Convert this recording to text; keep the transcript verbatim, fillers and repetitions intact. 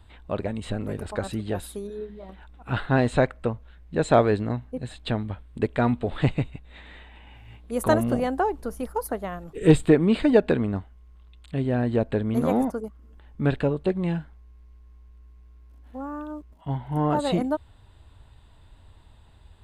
organizando De ahí que las ponga su casillas. casilla. Ajá, exacto. Ya sabes, ¿no? ¿Y, Esa chamba de campo. y están Como, estudiando tus hijos o ya no? este, mi hija ya terminó. Ella ya ¿Ella que terminó estudia? mercadotecnia. Wow, qué Ajá, padre. sí. ¿En dónde